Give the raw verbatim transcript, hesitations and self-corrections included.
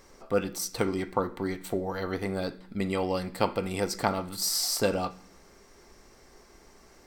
but it's totally appropriate for everything that Mignola and company has kind of set up.